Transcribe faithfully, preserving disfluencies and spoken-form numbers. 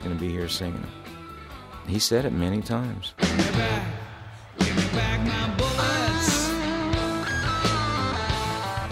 going to be here singing it. He said it many times. Give me back, give me back my bullets.